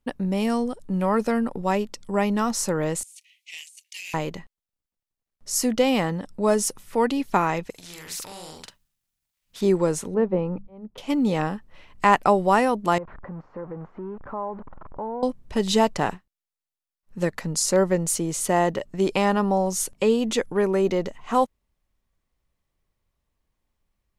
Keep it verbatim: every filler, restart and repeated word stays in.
male northern white rhinoceros has died. Sudan was forty-five years old. He was living in Kenya at a wildlife conservancy called Ol Pejeta. The conservancy said the animal's age-related health